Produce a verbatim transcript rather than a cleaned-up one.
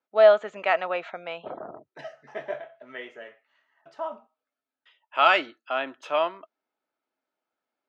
Wales isn't getting away from me. Amazing. Tom. Hi, I'm Tom.